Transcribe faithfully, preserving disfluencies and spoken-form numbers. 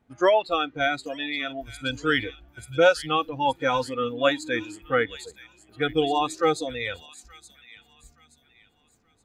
Withdrawal time passed on any animal that's been treated. It's best not to haul cows that are in the late stages of pregnancy. It's going to put a lot of stress on the animals.